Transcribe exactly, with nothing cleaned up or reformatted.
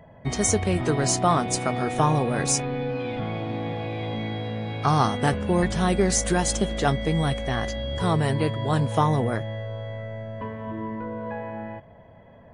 Anticipate the response from her followers. "Ah, that poor tiger's dressed if jumping like that," commented one follower.